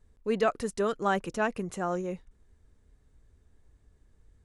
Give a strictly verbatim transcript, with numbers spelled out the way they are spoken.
We doctors don't like it, I can tell you.